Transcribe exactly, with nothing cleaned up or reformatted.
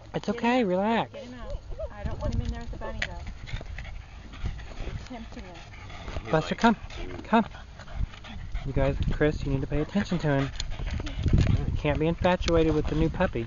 It's okay, relax. Get him out. I don't want him in there with the bunny though. You're tempting us. Buster, come. Come. You guys, Chris, you need to pay attention to him. You can't be infatuated with the new puppy.